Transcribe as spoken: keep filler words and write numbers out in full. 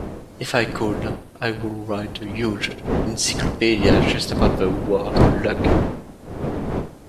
If I could, I would write a huge encyclopedia just about the word luck.